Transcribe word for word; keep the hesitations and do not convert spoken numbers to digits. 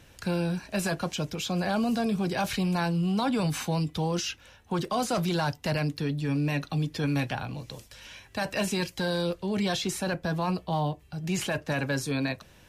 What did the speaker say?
ezzel kapcsolatosan elmondani, hogy Afrinnál nagyon fontos, hogy az a világ teremtődjön meg, amit ő megálmodott. Tehát ezért óriási szerepe van a díszlettervezőnek.